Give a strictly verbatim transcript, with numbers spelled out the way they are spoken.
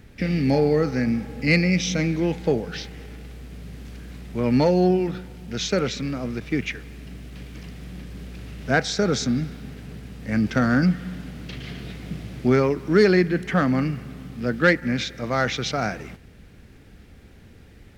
more than any single force will mold the citizen of the future. That citizen, in turn, will really determine the greatness of our society.